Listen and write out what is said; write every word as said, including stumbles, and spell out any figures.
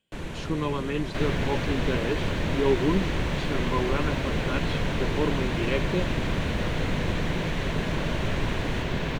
Són elements de poc interès i alguns se'n veuran afectats de forma indirecta